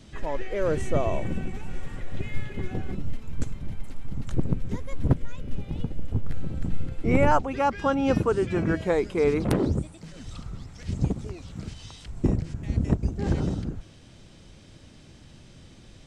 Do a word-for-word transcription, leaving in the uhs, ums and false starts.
called Aerosol. Yeah, we got plenty of footage of your kite, Katie.